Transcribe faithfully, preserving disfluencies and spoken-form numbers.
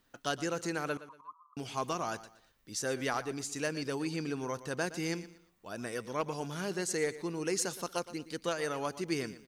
قادرة على المحاضرات بسبب عدم استلام ذويهم لمرتباتهم، وأن إضرابهم هذا سيكون ليس فقط لانقطاع رواتبهم